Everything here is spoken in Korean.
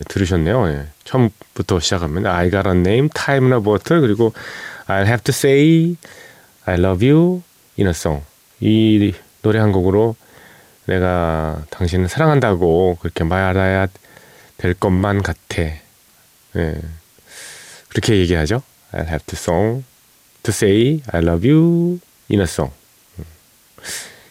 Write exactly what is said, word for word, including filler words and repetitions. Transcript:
들으셨네요. 예. 처음부터 시작합니다. I got a name, time and a bottle, 그리고 I'll have to say I love you in a song. 이 노래 한 곡으로 내가 당신을 사랑한다고 그렇게 말해야 될 것만 같아. 예. 그렇게 얘기하죠. I'll have to song to say I love you in a song.